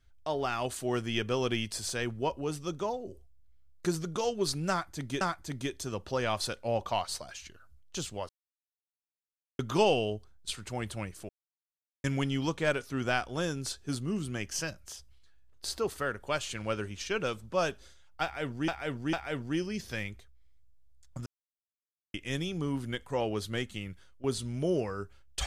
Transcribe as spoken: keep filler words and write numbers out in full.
allow for the ability to say what was the goal. Because the goal was not to get not to get to the playoffs at all costs last year. It just wasn't. The goal is for twenty twenty-four. And when you look at it through that lens, his moves make sense. It's still fair to question whether he should have, but I I, re- I, re- I really think that any move Nick Krall was making was more